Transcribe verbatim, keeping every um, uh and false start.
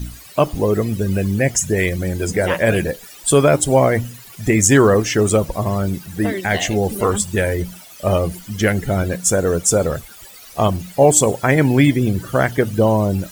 upload them, then the next day Amanda's got to exactly. edit it. So that's why day zero shows up on the Thursday, actual first yeah. day of Gen Con, et cetera, et cetera. Um, also, I am leaving Crack of Dawn